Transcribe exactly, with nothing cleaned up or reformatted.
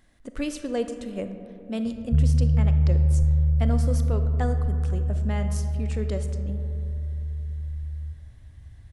The priest related to him many interesting anecdotes and also spoke eloquently of man's future destiny.